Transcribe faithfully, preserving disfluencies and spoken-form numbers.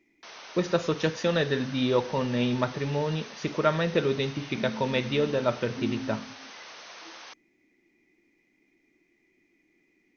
Questa associazione del dio con i matrimoni sicuramente lo identifica come dio della fertilità.